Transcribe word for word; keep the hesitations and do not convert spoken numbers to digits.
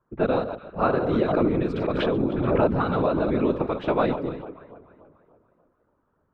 ನಂತರ ಭಾರತೀಯ ಕಮ್ಯುನಿಸ್ಟ್ ಪಕ್ಷವು ಪ್ರಧಾನವಾದ ವಿರೋಧ ಪಕ್ಷವಾಯಿತು.